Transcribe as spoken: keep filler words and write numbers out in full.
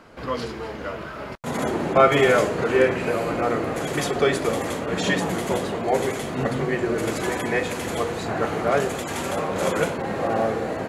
promjeni u ovom gradu? Pa vi, evo, provjerite, ovaj, naravno, mi smo to isto iščistili koliko smo mogli, kako smo vidjeli da su neki nečitni potpisi i tako dalje. Dobre.